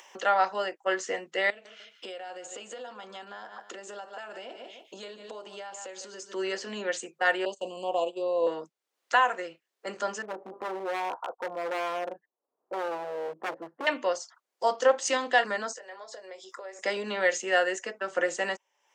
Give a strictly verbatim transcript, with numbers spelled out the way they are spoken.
un trabajo de call center que era de seis de la mañana a tres de la tarde y él podía hacer sus estudios universitarios en un horario tarde. Entonces aquí podía acomodar eh, sus tiempos. Otra opción que al menos tenemos en México es que hay universidades que te ofrecen